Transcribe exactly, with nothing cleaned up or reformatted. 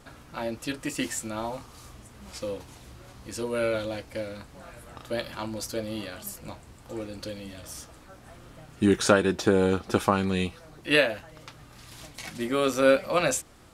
I'm thirty-six now, so it's over like uh, twenty, almost twenty years. No, over than twenty years. You excited to to finally? Yeah, because uh, honest.